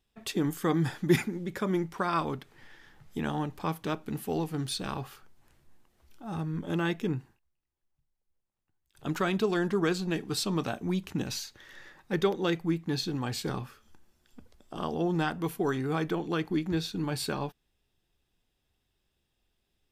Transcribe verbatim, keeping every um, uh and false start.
him from being, becoming proud, you know, and puffed up and full of himself. Um, and I can, I'm trying to learn to resonate with some of that weakness. I don't like weakness in myself. I'll own that before you. I don't like weakness in myself.